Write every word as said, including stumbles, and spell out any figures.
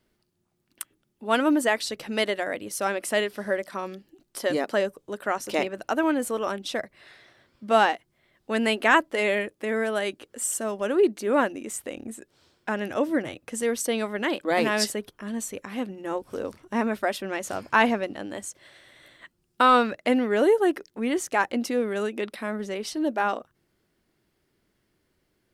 One of them is actually committed already, so I'm excited for her to come to yep. play lacrosse with Kay. me. But the other one is a little unsure. But when they got there, they were like, so what do we do on these things on an overnight? Because they were staying overnight. Right. And I was like, honestly, I have no clue. I'm a freshman myself. I haven't done this. Um, and really, like, we just got into a really good conversation about